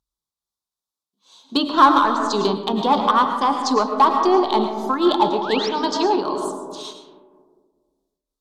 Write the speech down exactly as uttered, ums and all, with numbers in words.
Become our student and get access to effective and free educational materials.